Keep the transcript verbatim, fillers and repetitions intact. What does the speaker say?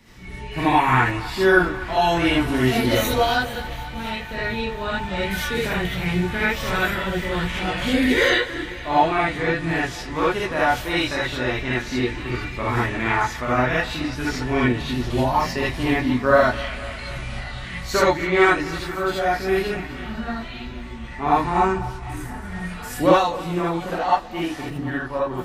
Come on, share all the information. I just lost my thirty-one win streak on Candy Crush, so I don't really want to. Oh my goodness, look at that face. Actually, I can't see it because it's behind the mask, but I bet she's disappointed. She's lost at Candy Crush. So, Beyond, is this your first vaccination? Uh-huh. Uh-huh. Well, you know, we could update the computer club with